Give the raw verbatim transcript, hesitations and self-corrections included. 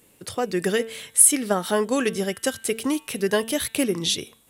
trois degrés, Sylvain Ringot, le directeur technique de Dunkerque L N G.